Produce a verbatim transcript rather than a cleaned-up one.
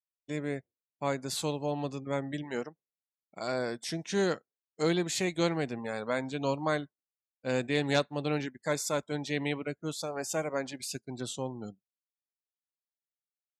bir faydası olup olmadığını ben bilmiyorum. Eee, çünkü öyle bir şey görmedim yani. Bence normal e, diyelim yatmadan önce birkaç saat önce yemeği bırakıyorsan vesaire bence bir sakıncası olmuyor.